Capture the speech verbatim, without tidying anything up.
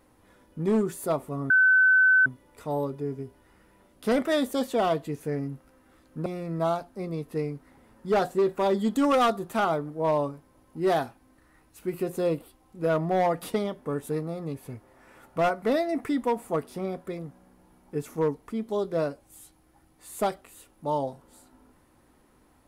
new stuff on Call of Duty. Campaign is a strategy thing, not anything. Yes, if uh, you do it all the time, well, yeah, it's because they, there are more campers than anything. But banning people for camping is for people that sucks balls.